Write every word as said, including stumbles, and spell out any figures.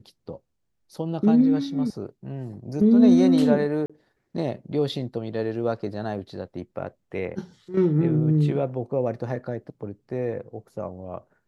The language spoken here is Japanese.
きっと。そんなう感じはしまん。す。うん。ずっうとね、家にいられん。る、ね、両親ともいられるわけじゃないうちだっていっぱいあって、うんうで、うちんは僕は割と早く帰ってこれて、奥さんは